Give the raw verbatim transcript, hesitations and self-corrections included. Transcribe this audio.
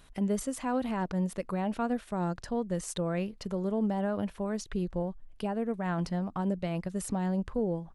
And this is how it happens that Grandfather Frog told this story to the little meadow and forest people gathered around him on the bank of the Smiling Pool.